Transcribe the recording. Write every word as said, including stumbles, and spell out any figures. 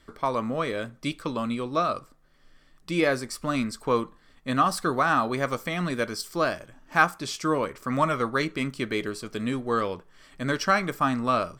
Palamoya, Decolonial Love. Diaz explains, quote, "In Oscar Wilde, we have a family that has fled, half destroyed, from one of the rape incubators of the New World, and they're trying to find love.